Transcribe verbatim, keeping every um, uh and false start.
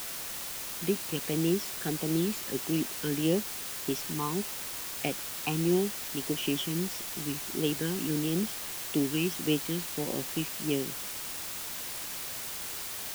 Big Japanese companies agreed earlier this month at annual negotiations with labor unions to raise wages for a fifth year.